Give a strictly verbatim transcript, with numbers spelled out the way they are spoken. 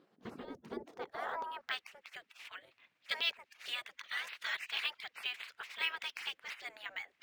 The learning and baking beautifully. You needn't fear that the rice starch the handkerchiefs or flavor the cake with lineament.